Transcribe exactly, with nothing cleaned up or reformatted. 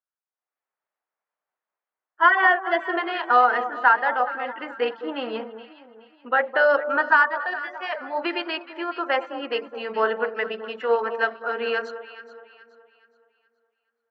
हाँ यार, वैसे मैंने अ, ऐसे ज़्यादा डॉक्यूमेंट्रीज़ देखी नहीं है, बट मैं ज़्यादातर जैसे मूवी भी देखती हूँ, तो वैसे ही देखती हूँ बॉलीवुड में भी कि जो मतलब अ, रियल